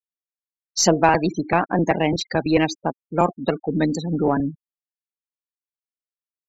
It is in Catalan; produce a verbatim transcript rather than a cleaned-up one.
Se'l va edificar en terrenys que havien estat l'hort del convent de Sant Joan.